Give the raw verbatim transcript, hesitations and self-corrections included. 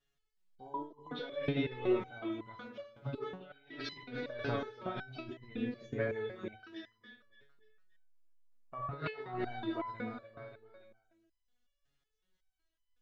वो कुछ अलग ही रोल होता है उनका। मतलब पूरा रियलिस्टिक रहता है, सब सारी चीजें रियलिस्टिक रहती हैं। आपका क्या मानना है इस बारे में?